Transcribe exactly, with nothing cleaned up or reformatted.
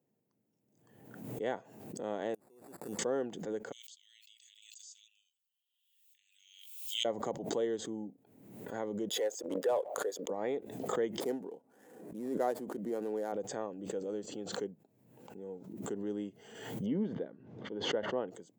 Yeah, uh, and sources confirmed that the Cubs are indeed heading into sell mode. You have a couple players who have a good chance to be dealt. Chris Bryant, Craig Kimbrell. These are guys who could be on their way out of town because other teams could, you know, could really use them for the stretch run because